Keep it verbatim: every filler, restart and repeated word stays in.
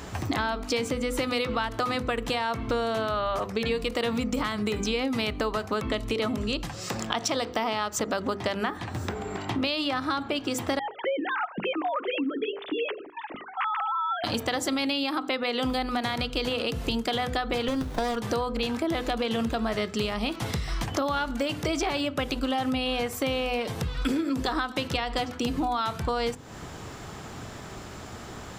आप जैसे जैसे मेरी बातों में पढ़ के आप वीडियो की तरफ भी ध्यान दीजिए, मैं तो बकबक करती रहूँगी, अच्छा लगता है आपसे बकबक करना। मैं यहाँ पे किस तरह इस तरह से मैंने यहाँ पे बैलून गन बनाने के लिए एक पिंक कलर का बैलून और दो ग्रीन कलर का बैलून का मदद लिया है। तो आप देखते जाइए पर्टिकुलर मैं ऐसे कहाँ पे क्या करती हूँ आपको